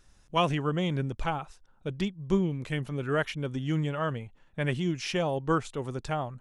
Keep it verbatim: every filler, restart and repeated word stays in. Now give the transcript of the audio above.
While he remained in the path, a deep boom came from the direction of the Union army, and a huge shell burst over the town.